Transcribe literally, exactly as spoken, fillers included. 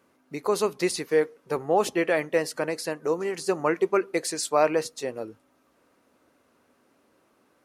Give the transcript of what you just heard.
Because of this effect, the most data-intense connection dominates the multiple-access wireless channel.